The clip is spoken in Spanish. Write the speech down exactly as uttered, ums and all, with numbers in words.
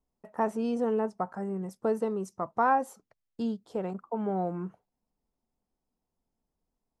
Casi son las vacaciones pues de mis papás y quieren como